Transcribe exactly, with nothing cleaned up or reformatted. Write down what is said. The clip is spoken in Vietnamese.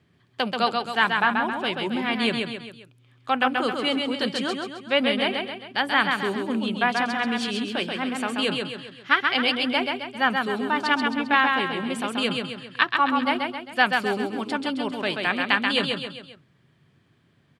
Tổng cộng giảm ba mươi mốt phẩy bốn mươi hai điểm. Còn đóng cửa phiên cuối tuần trước, vê en Index đã giảm xuống một nghìn ba trăm hai mươi chín phẩy hai mươi sáu điểm, hát en ích Index giảm xuống ba trăm bốn mươi ba phẩy bốn mươi sáu điểm, Upcom Index giảm xuống một trăm lẻ một phẩy tám mươi tám điểm.